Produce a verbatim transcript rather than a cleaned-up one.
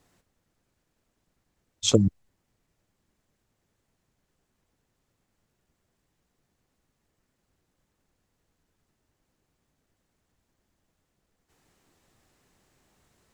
شاء الله.